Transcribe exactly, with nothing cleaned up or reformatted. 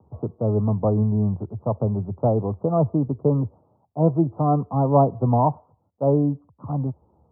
sit there with my Bayern at the top end of the table. Since I see the Kings, every time I write them off, they kind of